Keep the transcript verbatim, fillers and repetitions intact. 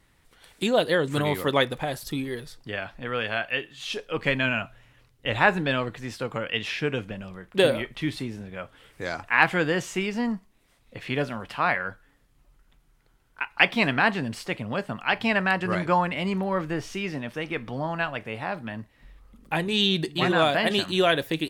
Eli's era has been over for like the past two years. Yeah, it really has. It sh- okay, no, no, no. It hasn't been over because he's still quarterback. It should have been over two, yeah. year, two seasons ago. Yeah. After this season, if he doesn't retire, I, I can't imagine them sticking with him. I can't imagine right. them going any more of this season if they get blown out like they have been. I need Eli. I need him? Eli to figure